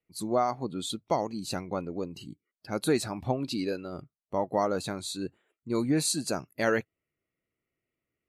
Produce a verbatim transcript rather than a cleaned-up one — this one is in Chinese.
族啊或者是暴力相关的问题。他最常抨击的呢，包括了像是纽约市长 Eric